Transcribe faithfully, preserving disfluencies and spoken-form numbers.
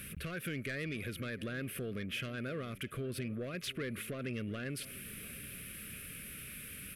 Typhoon Gaimi has made landfall in China after causing widespread flooding and landslides.